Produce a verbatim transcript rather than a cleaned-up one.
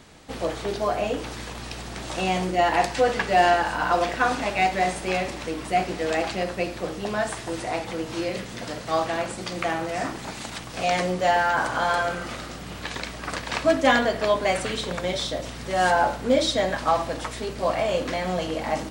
for triple A. And uh, I put the, uh, our contact address there, the executive director, Craig Kohimas, who's actually here, the tall guy sitting down there. And uh, um, put down the globalization mission. The mission of triple A mainly at